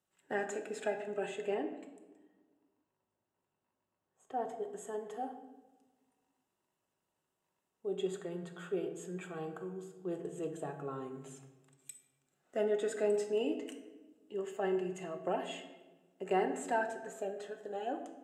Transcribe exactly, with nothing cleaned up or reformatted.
Now take your striping brush again, starting at the centre. We're just going to create some triangles with zigzag lines. Then you're just going to need your fine detail brush. Again, start at the centre of the nail